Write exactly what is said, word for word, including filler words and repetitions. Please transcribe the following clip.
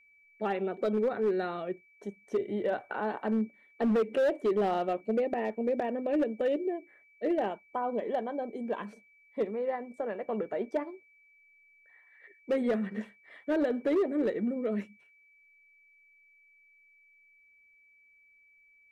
Vậy mà tên của anh L, chị, chị à, anh anh V kép chị L và con bé ba con bé ba nó mới lên tiếng á. Ý là tao nghĩ là nó nên im lặng thì Miran sau này nó còn được tẩy trắng. Bây giờ nó, nó lên tiếng là nó liệm luôn rồi.